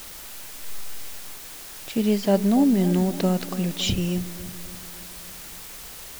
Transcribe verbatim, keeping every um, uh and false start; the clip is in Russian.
через одну минуту отключи